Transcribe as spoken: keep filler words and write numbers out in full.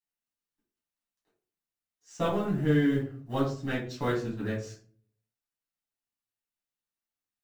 Someone who wants to make choices with their